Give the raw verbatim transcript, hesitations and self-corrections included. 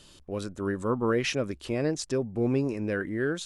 Was it the reverberation of the cannon still booming in their ears?